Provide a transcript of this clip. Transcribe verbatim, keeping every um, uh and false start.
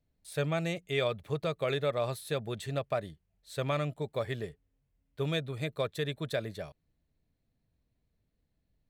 ସେମାନେ ଏ ଅଦ୍ଭୁତ କଳିର ରହସ୍ୟ ବୁଝି ନ ପାରି ସେମାନଙ୍କୁ କହିଲେ, ତୁମେ ଦୁହେଁ କଚେରିକୁ ଚାଲିଯାଅ ।